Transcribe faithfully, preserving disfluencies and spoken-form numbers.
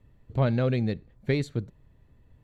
Upon noting that, faced with